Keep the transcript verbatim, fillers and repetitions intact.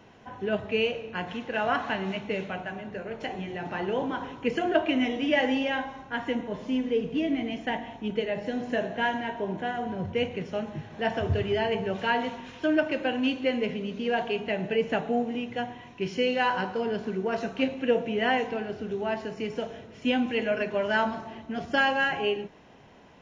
los que aquí trabajan en este departamento de Rocha y en La Paloma, que son los que en el día a día hacen posible y tienen esa interacción cercana con cada uno de ustedes, que son las autoridades locales, son los que permiten en definitiva que esta empresa pública que llega a todos los uruguayos, que es propiedad de todos los uruguayos, y eso siempre lo recordamos, nos haga el